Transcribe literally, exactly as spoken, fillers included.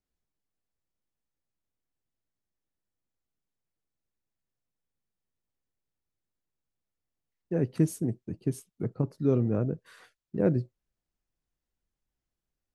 Ya kesinlikle kesinlikle katılıyorum yani. Yani